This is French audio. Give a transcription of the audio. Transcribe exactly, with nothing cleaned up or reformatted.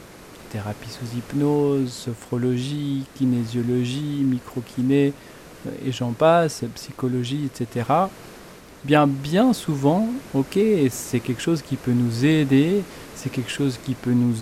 thérapie sous hypnose, sophrologie, kinésiologie, microkiné, et j'en passe, psychologie, et cetera. Bien, bien souvent, ok, c'est quelque chose qui peut nous aider, c'est quelque chose qui peut nous